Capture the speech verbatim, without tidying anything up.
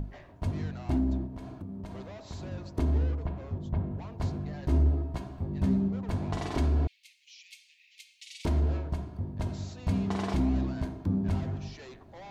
Fear not, for thus says the Lord of hosts, once again, in a little while, shake the earth and the sea and the dry land, and I will shake all